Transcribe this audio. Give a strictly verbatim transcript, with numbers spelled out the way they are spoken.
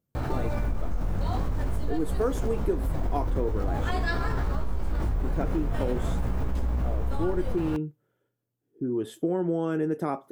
Like, it was first week of October last year. Kentucky hosts a Florida team who was four and one in the top